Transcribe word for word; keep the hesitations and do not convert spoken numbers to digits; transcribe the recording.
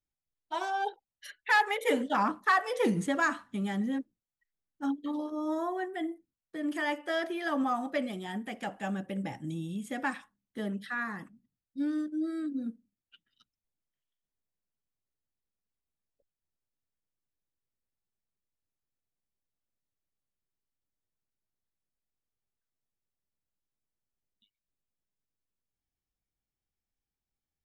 เออคาดไม่ถึงเหรอคาดไม่ถึงใช่ป่ะอย่างนั้นใช่ไหมอ๋อมันเป็นเป็นคาแรคเตอร์ที่เรามองว่าเป็นอย่างนั้นแต่กลับกลายมาเป็นแบบนี้ใช่ป่ะเกินคาดอืม